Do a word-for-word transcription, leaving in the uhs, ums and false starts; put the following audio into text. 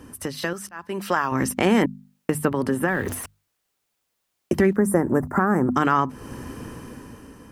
to show-stopping flowers and irresistible desserts. three percent with Prime on all